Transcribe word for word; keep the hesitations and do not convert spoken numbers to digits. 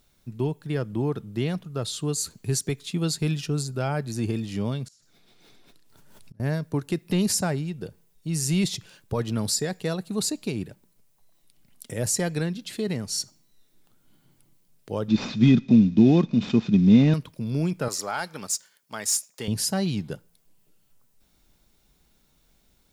do Criador dentro das suas respectivas religiosidades e religiões, né? Porque tem saída, existe. Pode não ser aquela que você queira. Essa é a grande diferença. Pode vir com dor, com sofrimento, com muitas lágrimas, mas tem saída.